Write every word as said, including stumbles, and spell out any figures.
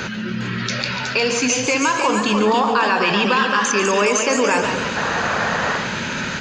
El sistema continuó a la deriva hacia el oeste durante